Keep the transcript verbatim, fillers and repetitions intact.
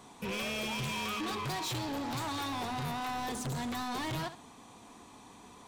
नका सुहास मनारा